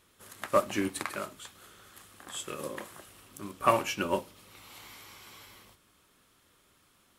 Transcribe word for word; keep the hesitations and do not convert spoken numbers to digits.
fat duty tax. So, and a pouch nut.